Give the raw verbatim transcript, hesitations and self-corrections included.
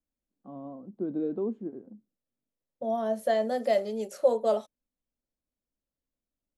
嗯，对对，都是。哇塞，那感觉你错过了